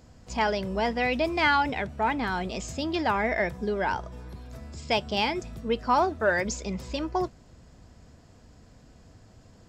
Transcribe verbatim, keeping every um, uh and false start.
telling whether the noun or pronoun is singular or plural. Second, recall verbs in simple